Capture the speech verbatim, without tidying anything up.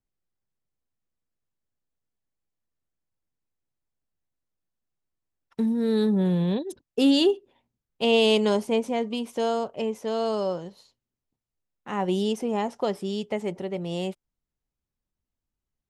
Ujú. Y eh, no sé si has visto esos avisos y esas cositas, centros de mesa.